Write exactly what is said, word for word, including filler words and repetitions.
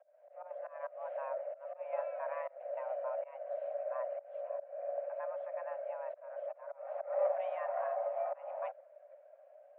Потому что когда делаешь хорошую дорогу, приятно,